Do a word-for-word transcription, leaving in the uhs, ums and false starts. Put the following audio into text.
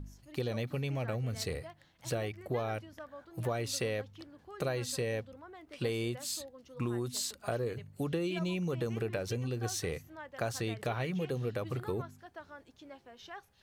गेलेनायफोरनि मादाव मोनसे जाय क्वाड, बाइसेप, ट्राइसेप, लेट्स, ग्लुट्स आरो उदैनि मोदोम रोदाजों लोगोसे गासै गाहाय मोदोम रोदाफोरखौ